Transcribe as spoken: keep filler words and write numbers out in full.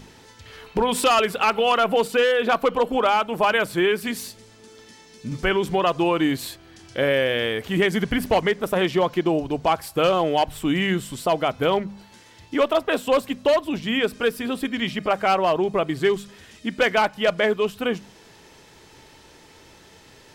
Bruno Salles, agora você já foi procurado várias vezes pelos moradores é, que residem principalmente nessa região aqui do, do Paquistão, Alto Suíço, Salgadão, e outras pessoas que todos os dias precisam se dirigir para Caruaru, para Abizeus e pegar aqui a B R duzentos e trinta e dois.